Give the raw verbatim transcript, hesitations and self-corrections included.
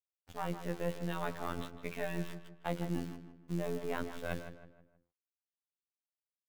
Try to this, no I can't, because I didn't know the answer.